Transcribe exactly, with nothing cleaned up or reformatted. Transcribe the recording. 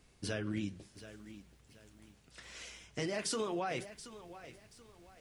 as I read. As I read. As I read. An excellent wife